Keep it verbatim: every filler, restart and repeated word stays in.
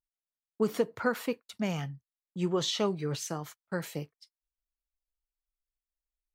With the perfect man, you will show yourself perfect.